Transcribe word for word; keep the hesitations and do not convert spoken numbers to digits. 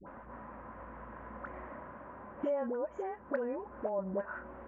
Феодосия, прием, отдых.